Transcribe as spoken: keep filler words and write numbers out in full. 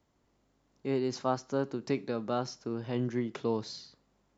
it is faster to take the bus to Hendry Close